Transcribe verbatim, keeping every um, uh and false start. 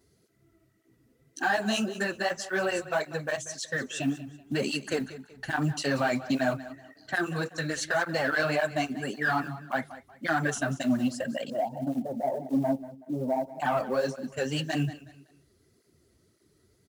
I think that that's really like the best description that you could come to, like, you know, termed with to describe that. Really, I think that you're on, like, you're onto something when you said that. Yeah, I think that that would be most like how it was, because even